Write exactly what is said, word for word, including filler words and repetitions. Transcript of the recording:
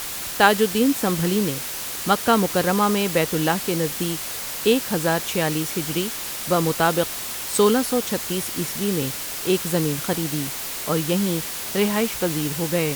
ताजुद्दीन संभली ने मक्का मुकर्रमा में बैतुल्लाह के नज़दीक एक हज़ार छियालीस हिजरी बमुताबिक सोलह सौ छत्तीस ईस्वी में एक ज़मीन ख़रीदी और यहीं रिहाइश पज़ीर हो गए।